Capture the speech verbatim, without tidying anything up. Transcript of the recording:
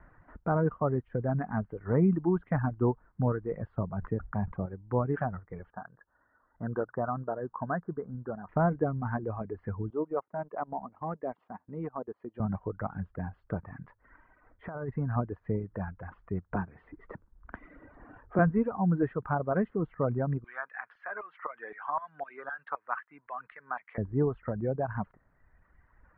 برای خارج شدن از ریل بود که هر دو مورد اصابت قطار باری قرار گرفتند. امدادگران برای کمک به این دو نفر در محل حادثه حضور یافتند، اما آنها در صحنه حادثه جان خود را از دست دادند. شرایط این حادثه در دست بررسی است. وزیر آموزش و پرورش استرالیا میگوید اکثر استرالیایی‌ها مایلند تا وقتی بانک مرکزی استرالیا در هفته